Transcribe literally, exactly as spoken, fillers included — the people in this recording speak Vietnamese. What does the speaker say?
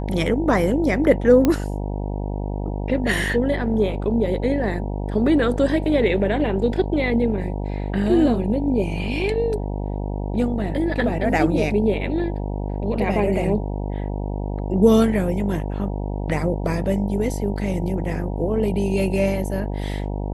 Nhạc đúng bài đúng nhảm địch luôn. Cái bài cũng lấy âm nhạc cũng vậy, ý là không biết nữa, tôi thấy cái giai điệu bài đó làm tôi thích nha, nhưng mà à. cái lời nó nhảm. Nhưng mà ý là cái bài đó đạo nhạc bị nhảm á. Ủa, đạo bài nào quên rồi, nhưng mà không, đạo một bài bên u ét u ca hình như đạo của Lady Gaga sao